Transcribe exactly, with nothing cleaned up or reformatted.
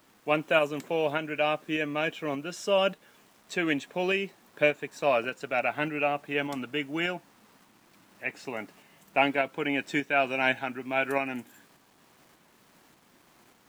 one thousand four hundred R P M motor on this side, two inch pulley, perfect size. That's about one hundred R P M on the big wheel. Excellent. Don't go putting a two thousand eight hundred motor on and